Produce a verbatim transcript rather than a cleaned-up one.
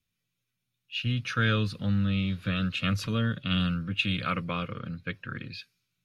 She trails only Van Chancellor and Richie Adubato in victories.